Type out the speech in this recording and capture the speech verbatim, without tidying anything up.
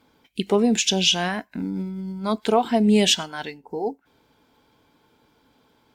i powiem szczerze, no trochę miesza na rynku.